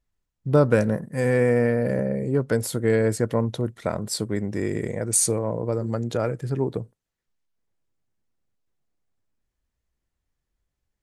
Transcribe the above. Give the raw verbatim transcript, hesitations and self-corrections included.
Va bene, eh, io penso che sia pronto il pranzo, quindi adesso vado a mangiare, ti saluto.